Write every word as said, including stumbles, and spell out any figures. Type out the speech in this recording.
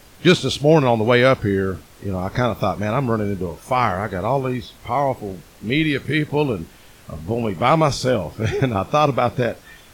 just this morning on the way up here, you know, I kind of thought, man, I'm running into a fire. I got all these powerful media people and I'm only by myself. And I thought about that